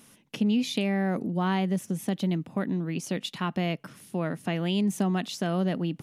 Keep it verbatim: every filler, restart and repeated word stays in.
Can you share why this was such an important research topic for Filene, so much so that we